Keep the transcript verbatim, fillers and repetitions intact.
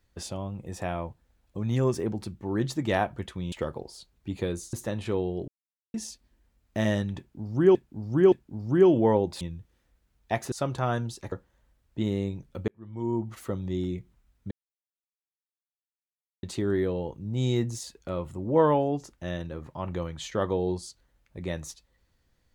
The song is how O'Neill is able to bridge the gap between struggles, because existential and real, real, real world scene, sometimes being a bit removed from the material needs of the world and of ongoing struggles against